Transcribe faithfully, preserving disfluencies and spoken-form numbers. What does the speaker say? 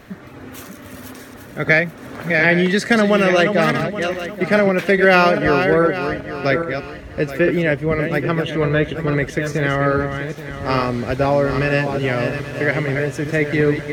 Okay. Yeah, and you just kind of so want to like, um, you kind of want to figure out your work, like, it's fit, you know, if you want to, like, how much do you want to make? If you want to make sixteen hours, um, a dollar a minute, you know, figure out how many minutes it take you.